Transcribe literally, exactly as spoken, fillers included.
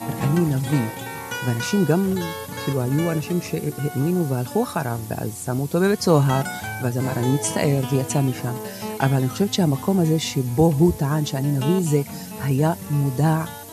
אני נביא, ואנשים גם, כאילו היו אנשים שהאמינו והלכו אחריו, ואז שמו אותו בבית סוהר, ואז אמר אני מצטער ויצא משם. אבל אני חושבת שהמקום הזה שבו הוא טען שאני נביא זה היה מודע